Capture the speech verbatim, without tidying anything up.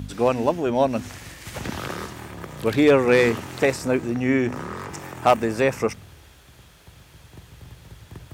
It's gone a lovely morning. We're here uh, testing out the new Hardy Zephyr